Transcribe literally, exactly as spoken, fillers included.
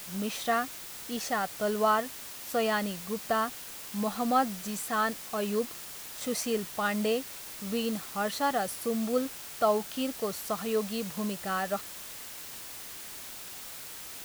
मिश्रा, ईशा तलवार, सयानी गुप्ता, मोहम्मद जिशान अयुब, सुशील पाण्डे, विन हर्ष र सुम्बुल तौकिरको सहयोगी भूमिका रह